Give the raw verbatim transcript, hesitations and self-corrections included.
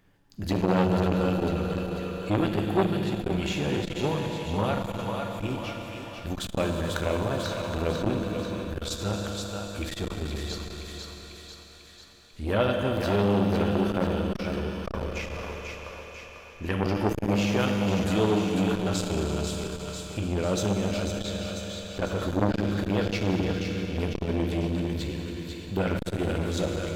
где была закат, и в этой комнате помещались он, Марфа, печь, двухспальная кровать, гробы, верстак и все хозяйство. Яков делал гробы хорошие, прочные. Для мужиков и мещан он делал их настойно и ни разу не ошибся, так как выше, крепче и легче не было людей на людей, даже в среднем Западе.